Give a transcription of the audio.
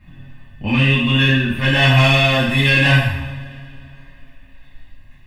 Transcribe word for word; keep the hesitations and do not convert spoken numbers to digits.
ومن يضلل فلا هادي له.